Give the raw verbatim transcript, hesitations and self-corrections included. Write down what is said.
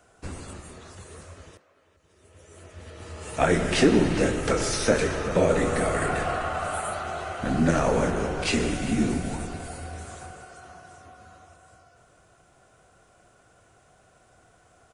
I killed that pathetic bodyguard, and now I will kill you.